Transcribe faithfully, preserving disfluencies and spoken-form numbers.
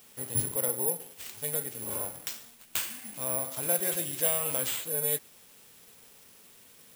되실 거라고 생각이 듭니다. 어, 갈라디아서 이 장 말씀에